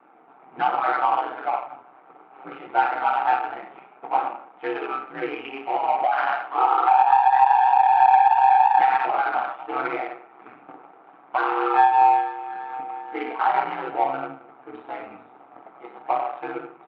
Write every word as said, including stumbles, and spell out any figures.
Not where it all is dropped. Push it back about a half an inch. One, two, three, four, five. That's what I must do again. The ideal woman who sings is what to